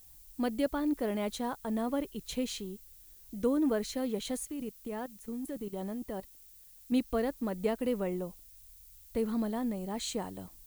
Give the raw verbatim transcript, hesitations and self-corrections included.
मद्यपान करण्याच्या अनावर इच्छेशी दोन वर्ष यशस्वीरित्या झुंज दिल्यानंतर मी परत मद्याकडे वळलो तेव्हा मला नैराश्य आलं.